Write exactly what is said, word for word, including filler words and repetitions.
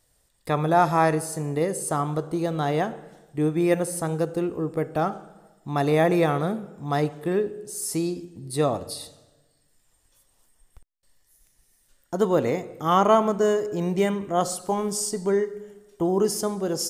കമല ഹാരിസിൻ്റെ സാമ്പത്തിക നയ രൂപീകരണ സംഘത്തിൽ ഉൾപ്പെട്ട മലയാളിയാണ് മൈക്കിൾ സി ജോർജ്. അതുപോലെ ആറാമത് ഇന്ത്യൻ റെസ്പോൺസിബിൾ ടൂറിസം പുരസ്